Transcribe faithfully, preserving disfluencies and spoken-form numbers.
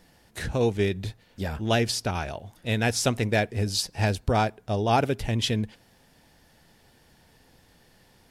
COVID yeah. lifestyle. And that's something that has, has brought a lot of attention.